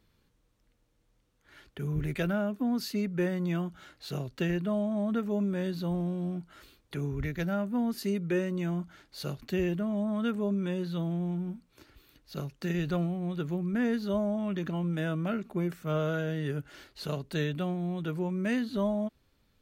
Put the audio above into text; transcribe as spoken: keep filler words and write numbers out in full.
Tous les canards vont s'y baignant, sortez donc de vos maisons. Tous les canards vont s'y baignant, sortez donc de vos maisons. Sortez donc de vos maisons, les grands-mères mal couéfailles. Sortez donc de vos maisons.